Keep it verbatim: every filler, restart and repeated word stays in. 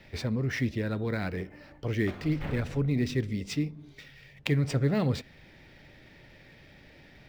Siamo riusciti a elaborare progetti e a fornire servizi che non sapevamo